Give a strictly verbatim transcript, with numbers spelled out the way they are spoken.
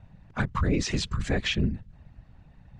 I praise his perfection.